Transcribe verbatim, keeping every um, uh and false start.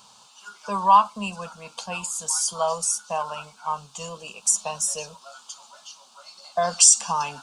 The Rockne would replace the slow spelling on duly expensive Erskine